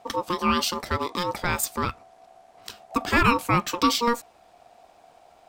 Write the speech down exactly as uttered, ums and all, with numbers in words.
configuration, call it N class four. The pattern for a traditional